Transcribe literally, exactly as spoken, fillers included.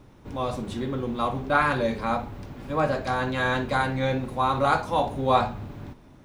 มรสุมชีวิตมันรุมเร้าทุกด้านเลยครับไม่ว่าจากการงานการเงินความรักครอบครัว